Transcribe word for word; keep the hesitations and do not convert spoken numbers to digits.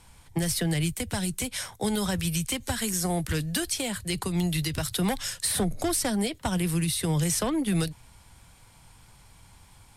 Nationalité, parité, honorabilité, par exemple. Deux tiers des communes du département sont concernées par l'évolution récente du mode